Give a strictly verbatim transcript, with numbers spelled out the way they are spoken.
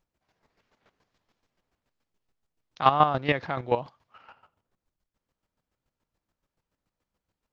啊，你也看过